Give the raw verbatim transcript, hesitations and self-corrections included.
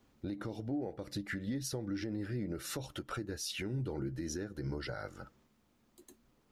Les corbeaux en particulier semblent générer une forte prédation dans le désert des Mojaves.